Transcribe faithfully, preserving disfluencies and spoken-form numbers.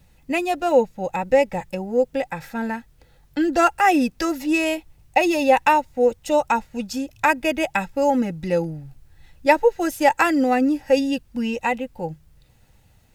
Nenye be wòƒo abe ga ewo kple afã la, ŋdɔ ayi to vie eye ya aƒo tso aƒu dzi age ɖe aƒewo me blewu. Yaƒoƒo sia anɔ anyi ɣeyiɣi kpui aɖe ko.